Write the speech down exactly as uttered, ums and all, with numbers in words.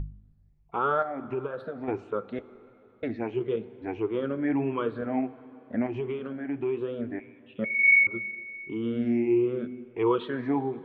Ah, The Last of Us, só que já joguei. Já joguei o número um, mas eu não, eu não joguei o número dois ainda. E eu achei o jogo